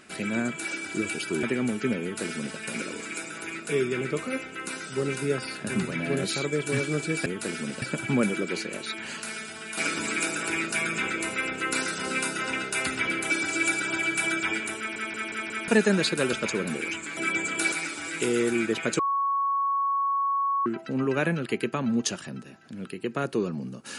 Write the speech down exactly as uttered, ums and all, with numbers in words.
imaginar los estudios de multimedia y telecomunicación de la U E. Eh, ¿Ya me toca? Buenos días, buenas, buenas tardes, buenas noches. Bueno, es lo que seas. Pretende ser el despacho cuarenta y dos. El despacho, un lugar en el que quepa mucha gente, en el que quepa todo el mundo.